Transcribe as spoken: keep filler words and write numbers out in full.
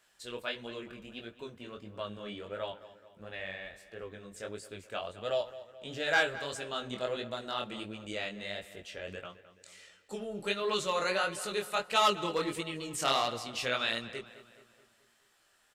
Se lo fai in modo ripetitivo e continuo ti banno io, però non è, spero che non sia questo il caso. Però in generale soprattutto se mandi parole bannabili, quindi N F eccetera. Comunque non lo so raga, visto che fa caldo voglio finire un'insalata sinceramente.